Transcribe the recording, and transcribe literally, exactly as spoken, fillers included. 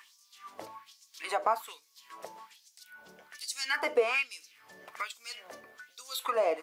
Já passou. Se tiver na T P M, pode comer duas colheres.